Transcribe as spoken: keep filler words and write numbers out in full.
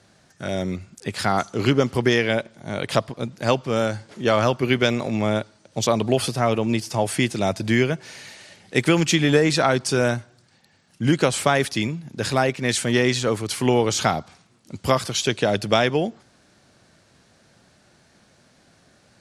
Um, ik ga Ruben proberen, uh, ik ga helpen, jou helpen Ruben om uh, ons aan de belofte te houden om niet het half vier te laten duren. Ik wil met jullie lezen uit uh, Lucas vijftien, de gelijkenis van Jezus over het verloren schaap. Een prachtig stukje uit de Bijbel.